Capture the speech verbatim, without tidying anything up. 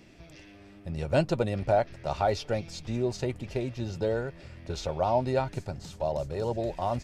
In the event of an impact, the high-strength steel safety cage is there to surround the occupants while available on